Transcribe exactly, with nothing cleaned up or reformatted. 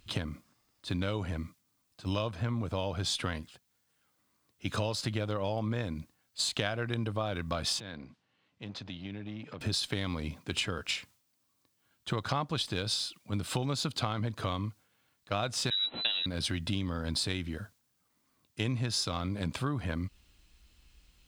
Him, to know Him, to love Him with all His strength. He calls together all men, scattered and divided by sin, into the unity of His family, the church. To accomplish this, when the fullness of time had come, God sent His Son as Redeemer and Savior. In His Son and through Him,